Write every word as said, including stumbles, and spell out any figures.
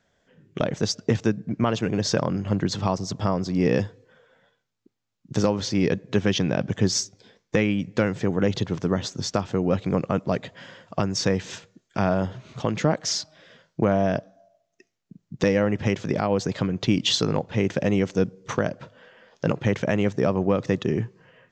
Like if this, if the management are going to sit on hundreds of thousands of pounds a year, there's obviously a division there because they don't feel related with the rest of the staff who are working on un, like unsafe uh, contracts, where they are only paid for the hours they come and teach, so they're not paid for any of the prep. They're not paid for any of the other work they do.